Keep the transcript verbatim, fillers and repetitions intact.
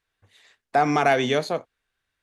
tan maravilloso